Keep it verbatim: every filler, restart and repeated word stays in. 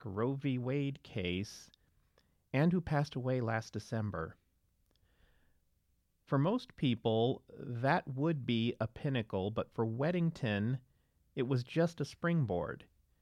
Roe v. Wade case, and who passed away last December. For most people, that would be a pinnacle, but for Weddington, it was just a springboard.